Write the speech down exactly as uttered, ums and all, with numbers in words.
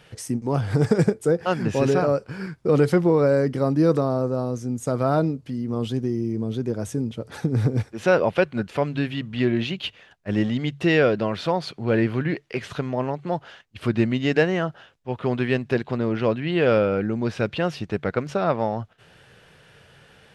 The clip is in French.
six mois. Tu sais, Ah, mais c'est on ça. est, on est fait pour euh, grandir dans, dans une savane puis manger des, manger des racines, tu vois. C'est ça. En fait, notre forme de vie biologique, elle est limitée euh, dans le sens où elle évolue extrêmement lentement. Il faut des milliers d'années hein, pour qu'on devienne tel qu'on est aujourd'hui. Euh, l'Homo sapiens, il n'était pas comme ça avant, hein.